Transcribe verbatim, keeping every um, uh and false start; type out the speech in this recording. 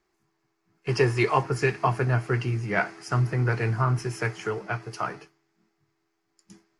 It is the opposite of an aphrodisiac, something that enhances sexual appetite.